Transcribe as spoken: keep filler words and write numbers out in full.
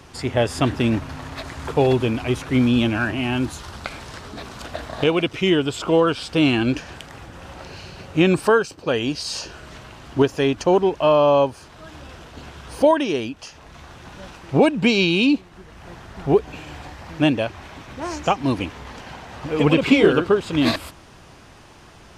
She has something cold and ice creamy in her hands. It would appear the scores stand in first place with a total of forty-eight would be would, Linda, stop moving. It, it would, would appear, appear the person in